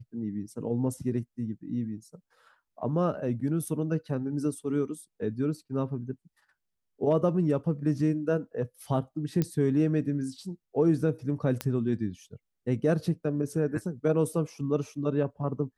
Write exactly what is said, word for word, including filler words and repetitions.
gerçekten iyi bir insan. Olması gerektiği gibi iyi bir insan. Ama e, günün sonunda kendimize soruyoruz. E, diyoruz ki ne yapabilirim? O adamın yapabileceğinden e, farklı bir şey söyleyemediğimiz için o yüzden film kaliteli oluyor diye düşünüyorum. Ya gerçekten mesela desek ben olsam şunları şunları yapardım.